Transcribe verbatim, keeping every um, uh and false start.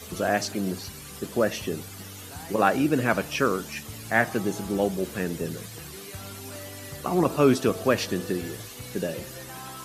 was asking this, the question, will I even have a church after this global pandemic? I want to pose to a question to you today.